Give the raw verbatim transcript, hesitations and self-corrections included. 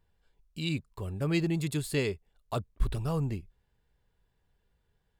ఈ కొండ మీది నుంచి చూస్తే అద్భుతంగా ఉంది!